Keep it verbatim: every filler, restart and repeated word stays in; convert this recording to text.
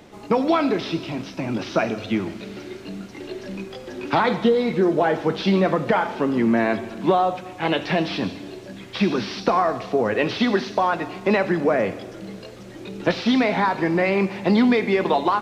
No wonder she can't stand the sight of you. I gave your wife what she never got from you, man. Love and attention. She was starved for it, and she responded in every way. That she may have your name, and you may be able to lock